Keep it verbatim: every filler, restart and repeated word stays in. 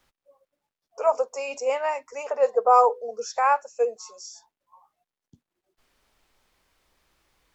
Troch de tiid hinne krige dit gebou ûnderskate funksjes.